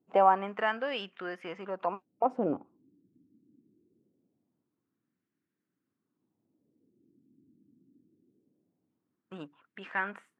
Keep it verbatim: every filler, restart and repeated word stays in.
Te van entrando y tú decides si lo tomas o no. Sí, Behance